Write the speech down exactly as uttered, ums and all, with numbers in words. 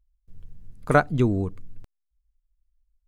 กระยูด